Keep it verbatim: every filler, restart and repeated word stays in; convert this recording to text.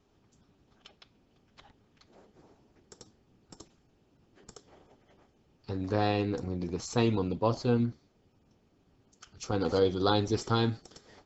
And then I'm going to do the same on the bottom. I'll try not to go over the lines this time.